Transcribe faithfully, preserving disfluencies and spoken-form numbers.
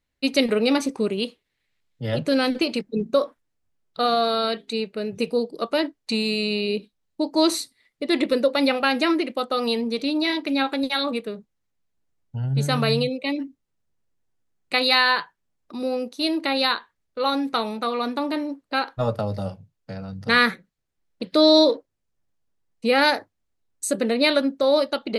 Tapi cenderungnya masih gurih. Ya. Itu nanti dibentuk eh dibentuk apa dikukus itu dibentuk panjang-panjang nanti dipotongin. Jadinya kenyal-kenyal gitu. Bisa Hmm. bayangin kan kayak mungkin kayak lontong. Tahu lontong kan, Kak? Tahu tahu tahu. Kayak lontong. Nah, itu dia sebenarnya lento tapi